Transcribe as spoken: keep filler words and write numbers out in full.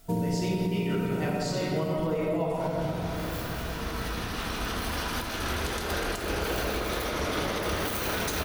They seemed eager to have the same one played often.